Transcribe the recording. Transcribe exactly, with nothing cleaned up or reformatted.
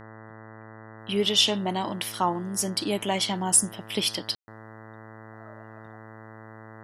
Jüdische Männer und Frauen sind ihr gleichermaßen verpflichtet.